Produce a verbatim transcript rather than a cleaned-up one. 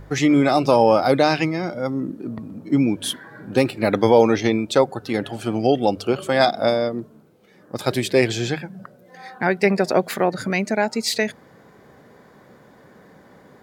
We zien nu een aantal uitdagingen. Um, u moet, denk ik, naar de bewoners in het Celkwartier en het Hofje van Wolderland terug. Van ja, um, wat gaat u tegen ze zeggen? Nou, ik denk dat ook vooral de gemeenteraad iets tegen